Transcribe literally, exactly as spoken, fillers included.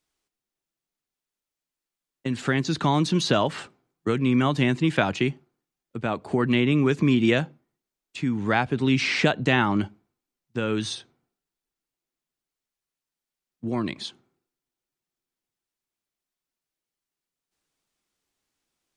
And Francis Collins himself wrote an email to Anthony Fauci about coordinating with media to rapidly shut down those warnings.